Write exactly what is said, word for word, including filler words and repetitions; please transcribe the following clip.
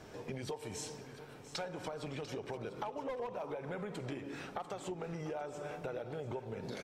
in his office, trying to find solutions to your problem. I wonder what that we are remembering today, after so many years that they have been in government.